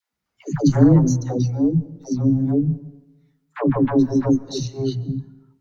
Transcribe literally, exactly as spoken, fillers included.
Il s'agirait d'une statue, plus ou moins, for purposes of appreciation.